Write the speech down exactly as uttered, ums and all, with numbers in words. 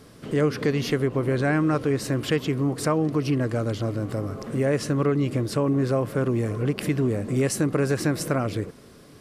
Ja już kiedyś się wypowiedziałem na to, jestem przeciw, mógł całą godzinę gadać na ten temat. Ja jestem rolnikiem, co on mi zaoferuje? Likwiduje. Jestem prezesem straży.